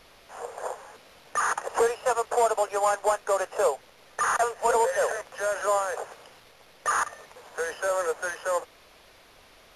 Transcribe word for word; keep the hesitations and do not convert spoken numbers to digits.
thirty-seven portable, you're on one, go to two. seven portable two. Charge line. thirty-seven to thirty-seven.